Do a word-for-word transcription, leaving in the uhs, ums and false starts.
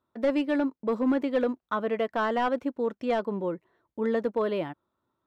പദവികളും ബഹുമതികളും അവരുടെ കാലാവധി പൂർത്തിയാകുമ്പോൾ ഉള്ളതുപോലെയാണ്.